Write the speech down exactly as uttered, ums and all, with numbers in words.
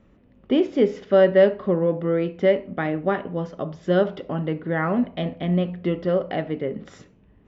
This is further corroborated by what was observed on the ground and anecdotal evidence